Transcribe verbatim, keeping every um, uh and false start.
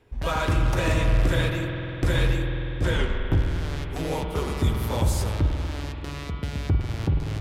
Body bag, ready, ready, ready. Who won't play with the enforcer?